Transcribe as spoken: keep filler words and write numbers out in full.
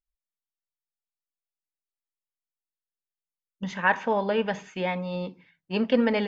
مش عارفة والله، بس يعني يمكن من اللي